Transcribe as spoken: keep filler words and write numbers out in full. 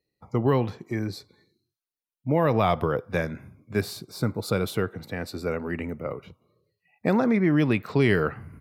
The world is more elaborate than this simple set of circumstances that I'm reading about. And let me be really clear,